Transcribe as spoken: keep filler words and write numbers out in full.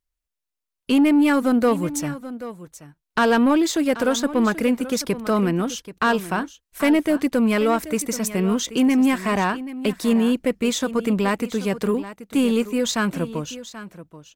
Είναι μια οδοντόβουρτσα. Αλλά μόλις ο γιατρός απομακρύνθηκε σκεπτόμενος, «Α, φαίνεται ότι το μυαλό αυτής της ασθενούς είναι μια χαρά», εκείνη είπε πίσω από την πλάτη του γιατρού, «Τι ηλίθιος άνθρωπος».